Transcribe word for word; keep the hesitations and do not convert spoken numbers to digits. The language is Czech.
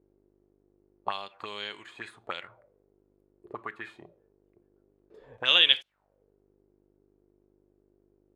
A to je určitě super. To potěší. Hele, jinak